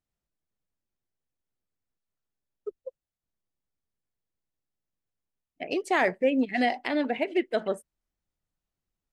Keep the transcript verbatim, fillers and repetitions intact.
انت عارفاني، انا انا بحب التفاصيل.